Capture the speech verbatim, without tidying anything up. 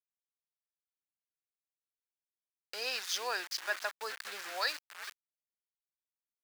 Эй, Джой, у тебя такой клевой.